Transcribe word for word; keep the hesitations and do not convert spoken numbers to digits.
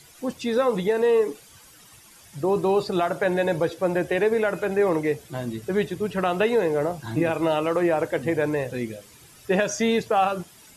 कुछ चीज़ां हुंदियां ने दो दोस्त लड़ पैंदे ने बचपन दे, तेरे भी लड़ पैंदे होणगे ते विच तू छड़ांदा ही होएगा ना यार ना लड़ो यार इकट्ठे रहने सही गल ते अस्सी साल